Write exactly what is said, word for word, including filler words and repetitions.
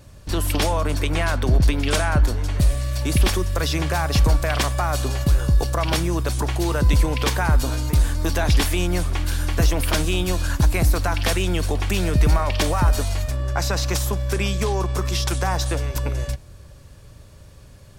Do suor empenhado ou penhorado, isso tudo para gingares com pé rapado, ou para uma miúda procura de um trocado. Tu dás-lhe vinho, dás um franguinho a quem só dá carinho, copinho de mal coado. Achas que é superior porque estudaste?